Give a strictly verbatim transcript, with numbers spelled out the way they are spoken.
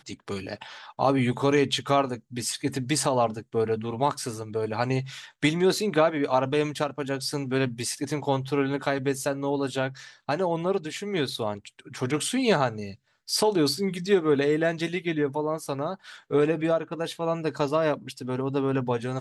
dik böyle. Abi yukarıya çıkardık, bisikleti bir salardık böyle durmaksızın böyle. Hani bilmiyorsun ki abi bir arabaya mı çarpacaksın, böyle bisikletin kontrolünü kaybetsen ne olacak? Hani onları düşünmüyorsun o an. Ç- Çocuksun ya hani. Salıyorsun gidiyor böyle eğlenceli geliyor falan sana. Öyle bir arkadaş falan da kaza yapmıştı böyle, o da böyle bacağını